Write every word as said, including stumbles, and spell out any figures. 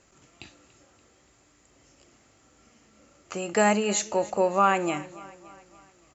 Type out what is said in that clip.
ты горишь коко ваня